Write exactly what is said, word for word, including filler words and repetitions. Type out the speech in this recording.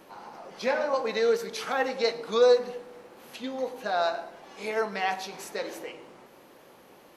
Uh, generally what we do is we try to get good fuel to air matching steady state.